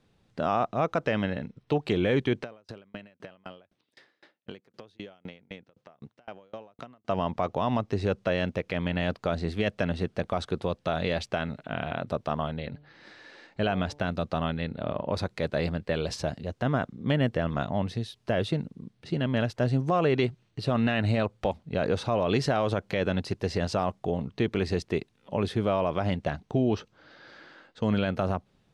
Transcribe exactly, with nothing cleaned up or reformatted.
Tämä akateeminen tuki löytyy tällaiselle menetelmälle. Eli tosiaan niin, niin tota, tämä voi olla kannattavampaa kuin ammattisijoittajien tekeminen, jotka on siis viettänyt sitten kaksikymmentä vuotta iästään ää, tota noin niin, elämästään tota noin niin, osakkeita ihmetellessä. Ja tämä menetelmä on siis täysin, siinä mielessä täysin validi. Se on näin helppo ja jos haluaa lisää osakkeita nyt sitten siihen salkkuun, tyypillisesti olisi hyvä olla vähintään kuusi suunnilleen tasa